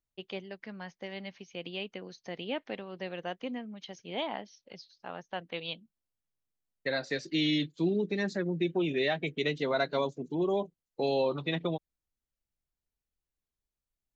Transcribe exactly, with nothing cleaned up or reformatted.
y qué es lo que más te beneficiaría y te gustaría, pero de verdad tienes muchas ideas. Eso está bastante bien. Gracias. ¿Y tú tienes algún tipo de idea que quieres llevar a cabo a futuro o no tienes como